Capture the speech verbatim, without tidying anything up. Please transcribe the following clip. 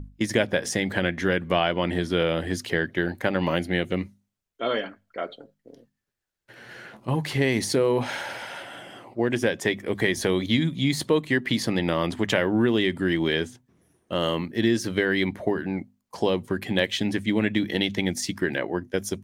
he's got that same kind of dread vibe on his uh his character. Kind of reminds me of him. Oh yeah, gotcha. Okay, so where does that take? Okay, so you you spoke your piece on the Nons, which I really agree with. Um, it is a very important club for connections. If you want to do anything in Secret Network, that's a